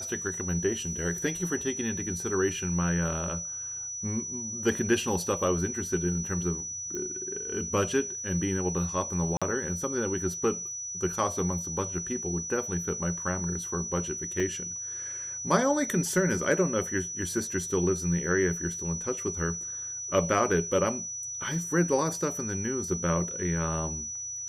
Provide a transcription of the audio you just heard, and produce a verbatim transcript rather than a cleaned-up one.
Fantastic recommendation, Derek. Thank you for taking into consideration my uh, m the conditional stuff I was interested in in terms of uh, budget and being able to hop in the water, and something that we could split the cost amongst a bunch of people would definitely fit my parameters for a budget vacation. My only concern is I don't know if your your sister still lives in the area, if you're still in touch with her about it, but I'm I've read a lot of stuff in the news about a um,